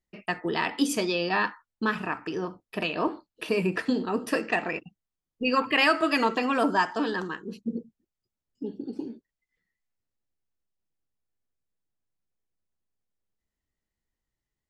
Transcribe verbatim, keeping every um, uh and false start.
espectacular y se llega más rápido, creo, que con un auto de carrera. Digo creo porque no tengo los datos en la mano.